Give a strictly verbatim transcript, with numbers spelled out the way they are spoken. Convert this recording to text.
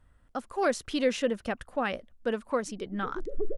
Of course, Peter should have kept quiet, but of course he did not.